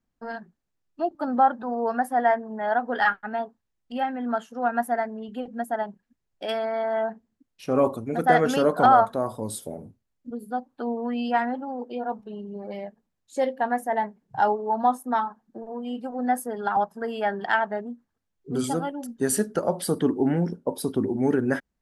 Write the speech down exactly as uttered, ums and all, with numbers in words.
ممكن برضو مثلا رجل أعمال يعمل مشروع، مثلا يجيب مثلا آه شراكة، ممكن مثلا تعمل مي... شراكة مع اه قطاع خاص فعلا. بالظبط، ويعملوا ايه يا ربي، آه، شركة مثلا أو مصنع، ويجيبوا الناس العواطلية اللي قاعدة دي بالظبط ويشغلوهم. يا ست، أبسط الأمور أبسط الأمور إن